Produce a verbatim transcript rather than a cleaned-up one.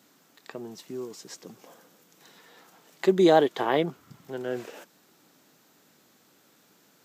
Cummins fuel system. Could be out of time, and I'm